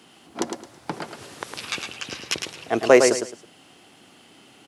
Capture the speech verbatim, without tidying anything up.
and places.